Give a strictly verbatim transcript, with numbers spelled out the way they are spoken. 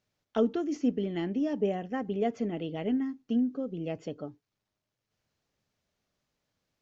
Autodiziplina handia behar da bilatzen ari garena tinko bilatzeko.